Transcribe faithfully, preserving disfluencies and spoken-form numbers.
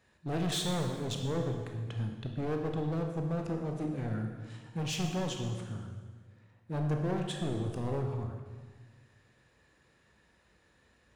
Lady Sarah is more than content to be able to love the mother of the heir, and she does love her, and the boy too with all her heart.